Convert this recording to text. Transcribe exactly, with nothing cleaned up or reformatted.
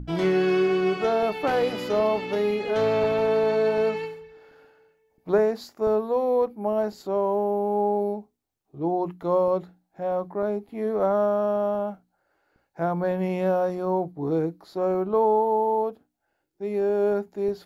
knew the face of the earth. Bless the Lord, my soul. Lord God, how great you are. How many are your works, O Lord? The earth is